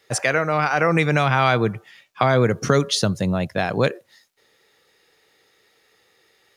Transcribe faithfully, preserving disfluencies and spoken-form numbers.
I don't know. I don't even know how I would how I would approach something like that. What?